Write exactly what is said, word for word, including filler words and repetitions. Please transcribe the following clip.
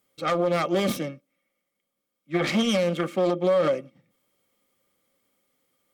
I will not listen. Your hands are full of blood.